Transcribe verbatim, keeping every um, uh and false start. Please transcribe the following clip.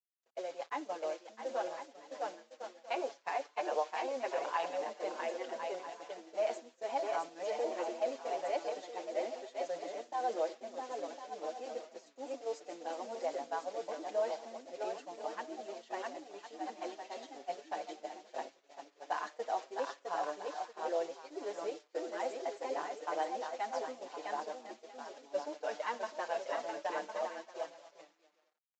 L E D einbauleuchten, besonders Helligkeit hat aber auch Helligkeit im eigenen Empfinden. Wer es nicht so hell haben möchte, hat die Helligkeit sehr stringent, also die schlimmere Leuchten, Leuchten. Hier gibt es stufenlos dimmbare Modelle, und Leuchten, mit denen schon vorhandene Lichtscheine in verschiedenen Helligkeiten geschaltet werden können. Beachtet auch die Lichtfarbe, bläulich-kühles Licht wird meist als heller, aber nicht ganz so gut. Versucht euch einfach daran zu orientieren.